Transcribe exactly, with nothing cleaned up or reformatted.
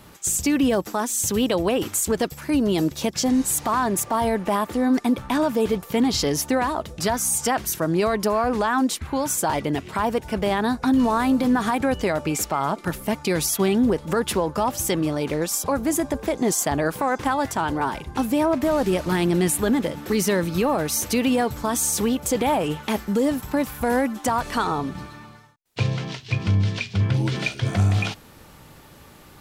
Studio Plus Suite awaits with a premium kitchen, spa-inspired bathroom, and elevated finishes throughout. Just steps from your door, lounge poolside in a private cabana, unwind in the hydrotherapy spa, perfect your swing with virtual golf simulators, or visit the fitness center for a Peloton ride. Availability at Langham is limited. Reserve your Studio Plus Suite today at live preferred dot com.